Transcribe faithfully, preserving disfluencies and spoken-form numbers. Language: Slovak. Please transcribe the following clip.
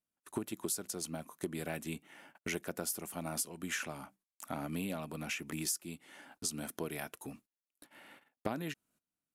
V kútiku srdca sme ako keby radi, že katastrofa nás obišla a my alebo naši blízky sme v poriadku. Pán Ježiš